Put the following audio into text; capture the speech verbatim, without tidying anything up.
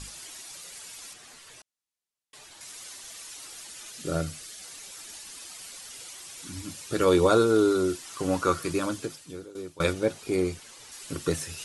Claro. Ujú. Pero igual, como que objetivamente, yo creo que puedes ver que el P S